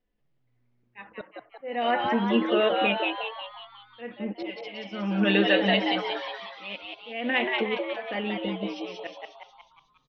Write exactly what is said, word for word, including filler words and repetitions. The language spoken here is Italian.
Però ti dico che cioè, ce ne sono, non le uso al telefono, che Siena è tutta salita e discesa.